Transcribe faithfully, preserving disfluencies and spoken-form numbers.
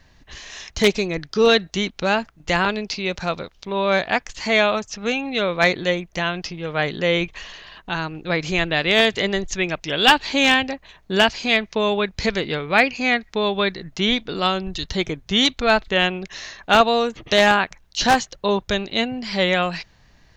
Taking a good deep breath down into your pelvic floor. Exhale, swing your right leg down to your right leg, um, right hand that is, and then swing up your left hand, left hand forward, pivot your right hand forward, deep lunge. Take a deep breath in, elbows back, chest open, inhale.